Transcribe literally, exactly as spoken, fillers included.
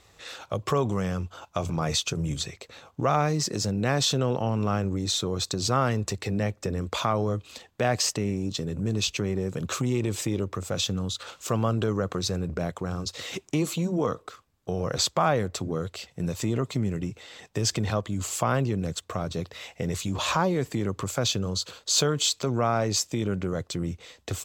a program of Maestro Music. Rise is a national online resource designed to connect and empower backstage and administrative and creative theater professionals from underrepresented backgrounds. If you work or aspire to work in the theater community, this can help you find your next project. And if you hire theater professionals, search the Rise Theater Directory to